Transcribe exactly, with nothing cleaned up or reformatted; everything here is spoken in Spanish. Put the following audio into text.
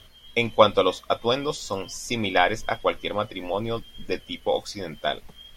En cuanto a los atuendos, son similares a cualquier matrimonio de tipo occidental.